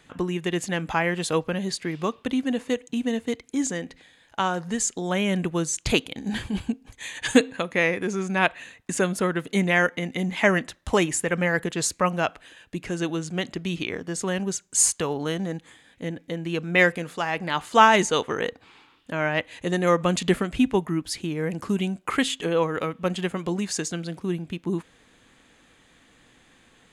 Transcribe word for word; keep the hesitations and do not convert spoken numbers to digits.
I believe that it's an empire, just open a history book. But even if it, even if it isn't, uh, this land was taken. Okay, this is not some sort of iner- inherent place that America just sprung up because it was meant to be here. This land was stolen, and and and the American flag now flies over it. All right. And then there were a bunch of different people groups here, including Christian or, or a bunch of different belief systems, including people who